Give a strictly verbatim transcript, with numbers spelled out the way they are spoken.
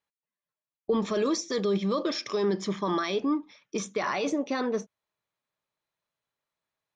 Um Verluste durch Wirbelströme zu vermeiden, ist der Eisenkern des